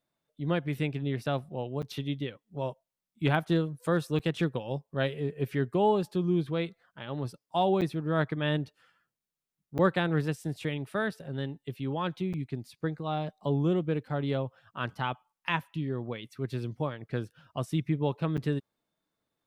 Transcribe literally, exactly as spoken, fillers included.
you might be thinking to yourself, well, what should you do? Well, you have to first look at your goal, right? If your goal is to lose weight, I almost always would recommend work on resistance training first. And then if you want to, you can sprinkle a little bit of cardio on top after your weights, which is important because I'll see people come into the